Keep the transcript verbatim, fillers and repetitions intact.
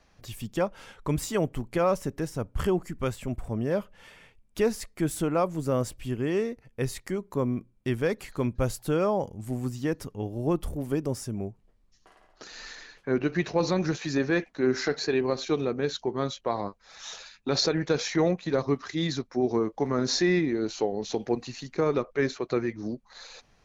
certificat, comme si en tout cas c'était sa préoccupation première. Qu'est-ce que cela vous a inspiré? Est-ce que comme évêque, comme pasteur, vous vous y êtes retrouvé dans ces mots? euh, Depuis trois ans que je suis évêque, chaque célébration de la messe commence par la salutation qu'il a reprise pour euh, commencer son, son pontificat. La paix soit avec vous.